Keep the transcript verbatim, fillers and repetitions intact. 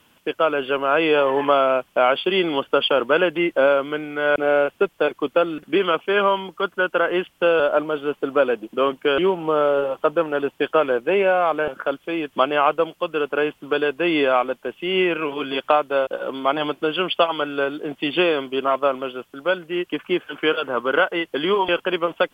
الاستقالة الجماعية هما عشرين مستشار بلدي من ستة كتل بما فيهم كتلة رئيس المجلس البلدي. دونك اليوم قدمنا الاستقالة ذي على خلفية معناها عدم قدرة رئيس البلدية على التسيير، واللي قاعدة معناها ما تنجمش تعمل الانسجام بين أعضاء المجلس البلدي كيف كيف انفرادها بالرأي. اليوم تقريبا